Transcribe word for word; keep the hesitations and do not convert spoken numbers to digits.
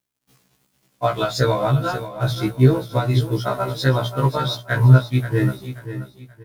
Per la seva banda, Escipió va disposar de les seves tropes en una epidèmia.